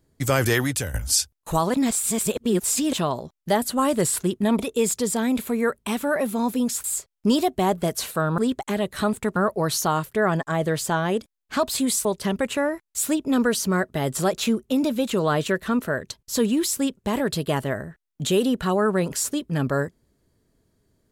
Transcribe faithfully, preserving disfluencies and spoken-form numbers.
Five-day returns. Quality necessity. That's why the Sleep Number is designed for your ever-evolving sleep. Need a bed that's firm, sleep at a comfortable or softer on either side? Helps you full temperature? Sleep Number smart beds let you individualize your comfort, so you sleep better together. J D Power ranks Sleep Number